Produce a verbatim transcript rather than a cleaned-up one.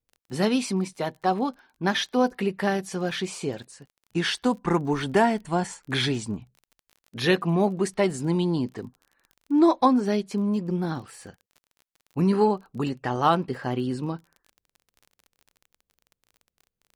в зависимости от того, на что откликается ваше сердце и что пробуждает вас к жизни. Джек мог бы стать знаменитым, но он за этим не гнался. У него были талант и харизма.